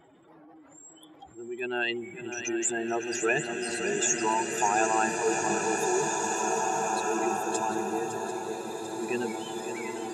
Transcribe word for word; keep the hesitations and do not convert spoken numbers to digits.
Then we're gonna introduce another threat. It's a very strong fireline Pokemon. So we're going for time here. We're gonna